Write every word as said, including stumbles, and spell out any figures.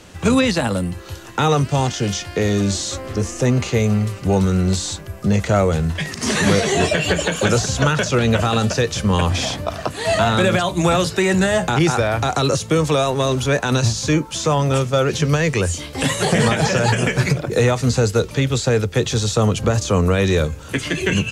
Who is Alan? Alan Partridge is the thinking woman's Nick Owen, with, with a smattering of Alan Titchmarsh. A bit of Elton Wellesby in there. A, He's there. A, a, a spoonful of Elton Wellesby and a soup song of uh, Richard Madeley, you might say. He often says that people say the pictures are so much better on radio.